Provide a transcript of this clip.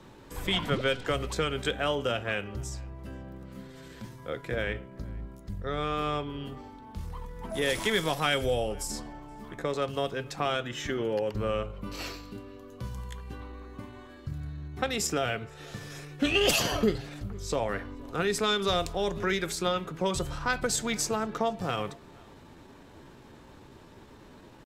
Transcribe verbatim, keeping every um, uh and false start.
feet that are gonna turn into elder hands. Okay. Um. Yeah, give me the high walls. Because I'm not entirely sure on the... Honey slime. Sorry. Honey slimes are an odd breed of slime composed of hyper-sweet slime compound.